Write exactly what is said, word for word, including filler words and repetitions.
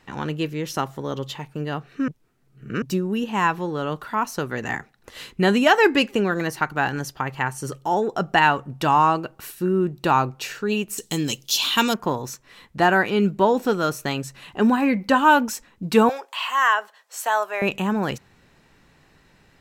I want to give yourself a little check and go, hmm, do we have a little crossover there? Now, the other big thing we're going to talk about in this podcast is all about dog food, dog treats, and the chemicals that are in both of those things, and why your dogs don't have salivary amylase.